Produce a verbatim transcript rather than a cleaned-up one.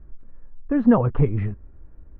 There's no occasion.